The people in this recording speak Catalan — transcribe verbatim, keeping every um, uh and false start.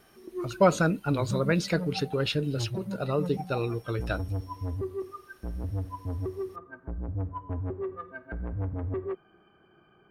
Es basen en els elements que constitueixen l'escut heràldic de la localitat.